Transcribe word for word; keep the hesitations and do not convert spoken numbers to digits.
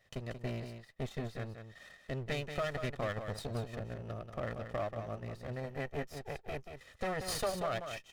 looking at these issues and, and being trying to be part of the solution and not part of the problem on these. And it, it, it's, it, it, there is so much